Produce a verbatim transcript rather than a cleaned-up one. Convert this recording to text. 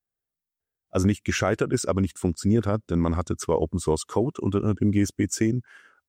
Also nicht gescheitert ist, aber nicht funktioniert hat, denn man hatte zwar Open Source Code unter dem G S B zehn,